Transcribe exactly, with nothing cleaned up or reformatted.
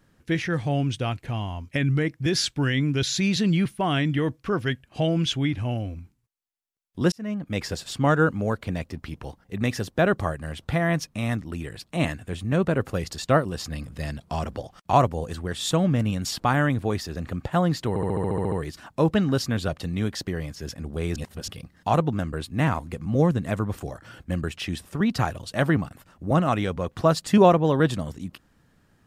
Fisher Homes dot com and make this spring the season you find your perfect home sweet home. Listening makes us smarter, more connected people. It makes us better partners, parents, and leaders. And there's no better place to start listening than Audible. Audible is where so many inspiring voices and compelling stories open listeners up to new experiences and ways of thinking. Audible members now get more than ever before. Members choose three titles every month, one audiobook plus two Audible originals that you can